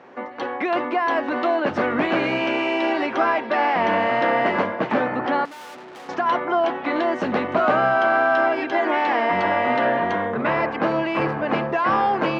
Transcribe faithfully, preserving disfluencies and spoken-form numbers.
Good guys with bullets are really quite bad. The truth will come. Stop, look, and listen before you've been had. The magic policeman, he don't need